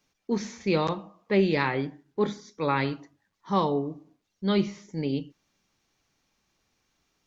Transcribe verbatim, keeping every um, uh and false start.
wthio, beiau, wrthblaid, how, noethni.